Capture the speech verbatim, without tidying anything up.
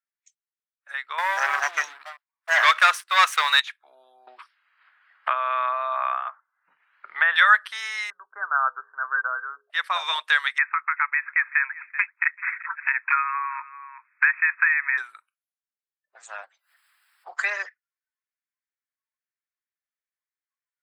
É igual, é. igual aquela situação, né? Tipo, uh, melhor que do que nada, assim, na verdade. Eu ia falar um termo aqui, só que eu acabei esquecendo isso. Então, deixa isso aí mesmo. Exato. Porque